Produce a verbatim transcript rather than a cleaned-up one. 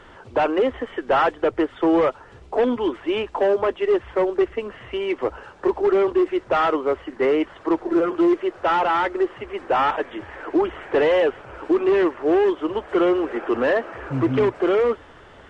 da necessidade da pessoa conduzir com uma direção defensiva, procurando evitar os acidentes, procurando evitar a agressividade, o estresse, o nervoso no trânsito, né? Uhum. Porque o trânsito